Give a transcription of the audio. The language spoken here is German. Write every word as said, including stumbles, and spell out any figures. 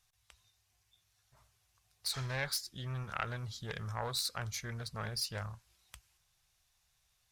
Zunächst Ihnen allen hier im Haus ein schönes neues Jahr.